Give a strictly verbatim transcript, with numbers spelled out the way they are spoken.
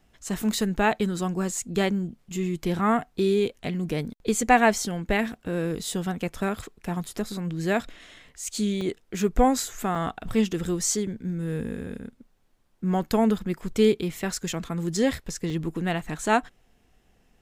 ça fonctionne pas et nos angoisses gagnent du terrain et elles nous gagnent. Et c'est pas grave si on perd euh, sur vingt-quatre heures, quarante-huit heures, soixante-douze heures. Ce qui, je pense, enfin après je devrais aussi me m'entendre, m'écouter et faire ce que je suis en train de vous dire parce que j'ai beaucoup de mal à faire ça.